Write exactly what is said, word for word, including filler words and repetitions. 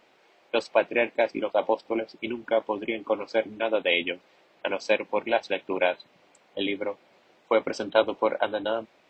Los patriarcas y los apóstoles y nunca podrían conocer nada de ello, a no ser por las lecturas. El libro fue presentado por Adhanom